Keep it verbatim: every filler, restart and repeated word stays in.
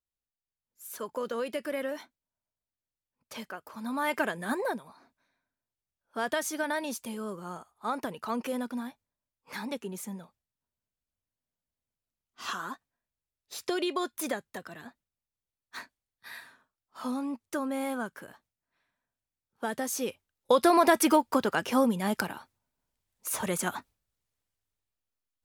そこどいてくれる？てかこの前から何なの？私が何してようがあんたに関係なくない？なんで気にすんの？は？一人ぼっちだったから？ほんと迷惑。私お友達ごっことか興味ないから。それじゃ。